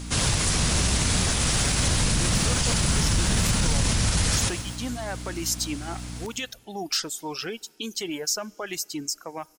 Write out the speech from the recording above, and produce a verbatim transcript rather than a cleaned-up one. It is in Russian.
что единая Палестина будет лучше служить интересам палестинского